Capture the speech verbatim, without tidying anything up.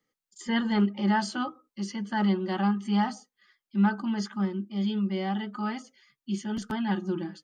Zer den eraso ezetzaren garrantziaz, emakumezkoen egin beharrekoez, gizonezkoen arduraz.